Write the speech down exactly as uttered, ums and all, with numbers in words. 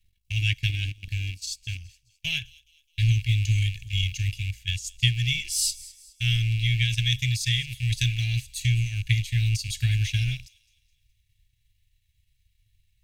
all that kind of good stuff. But I hope you enjoyed the drinking festivities. Um, do you guys have anything to say before we send it off to our Patreon subscriber shout-outs?